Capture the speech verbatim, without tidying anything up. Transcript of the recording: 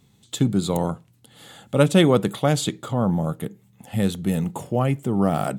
Too bizarre. But I tell you what, the classic car market has been quite the ride.